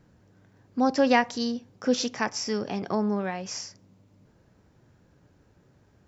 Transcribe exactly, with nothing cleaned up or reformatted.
Motoyaki Kushikatsu and Omurice